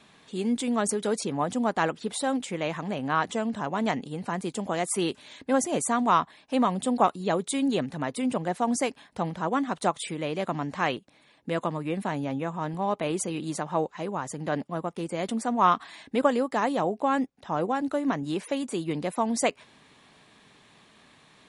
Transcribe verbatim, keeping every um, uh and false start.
遣專案小組前往中國大陸協商處理肯尼亞將台灣人遣返至中國一事。美國星期三話，希望中國以有尊嚴同埋尊重嘅方式同台灣合作處理呢一個問題。美國國務院發言人約翰柯比四月二十號喺華盛頓外國記者中心話，美國了解有關台灣居民以非自願嘅方式